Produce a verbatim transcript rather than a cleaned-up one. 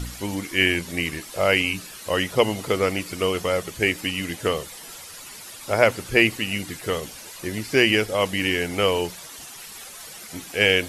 food is needed, that is, are you coming because I need to know if I have to pay for you to come? I have to pay for you to come. If you say yes, I'll be there, and no, and